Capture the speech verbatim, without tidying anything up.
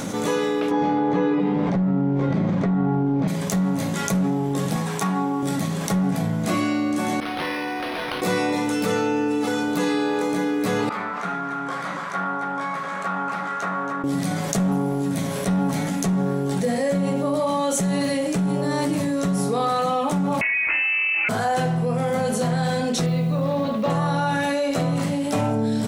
Backwards and cheap goodbye.